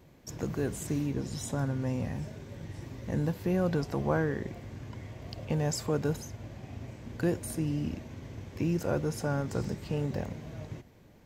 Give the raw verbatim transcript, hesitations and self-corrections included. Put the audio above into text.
The good seed is the Son of Man, and the field is the word. And as for the good seed, these are the sons of the kingdom.